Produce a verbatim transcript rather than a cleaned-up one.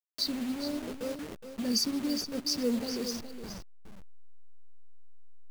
surgió en las Indias Occidentales.